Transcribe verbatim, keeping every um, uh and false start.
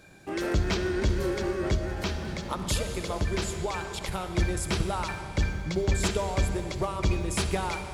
I'm checking my wristwatch, communist block. More stars than Romulus got.